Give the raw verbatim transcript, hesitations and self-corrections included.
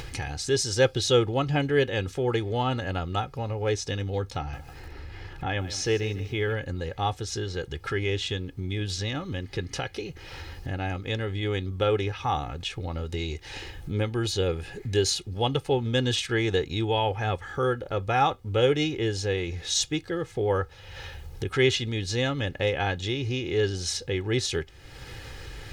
Cast. This is episode one hundred forty-one, and I'm not going to waste any more time. I am sitting here in the offices at the Creation Museum in Kentucky, and I am interviewing Bodie Hodge, one of the members of this wonderful ministry that you all have heard about. Bodie is a speaker for the Creation Museum and A I G. He is a researcher.